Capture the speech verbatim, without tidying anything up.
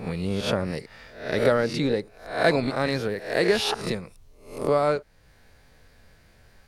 when you ain't trying, like, I guarantee you, like, I gonna be honest, like, I get shocked, you know. Well,